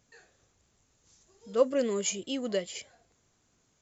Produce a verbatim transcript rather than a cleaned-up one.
доброй ночи и удачи!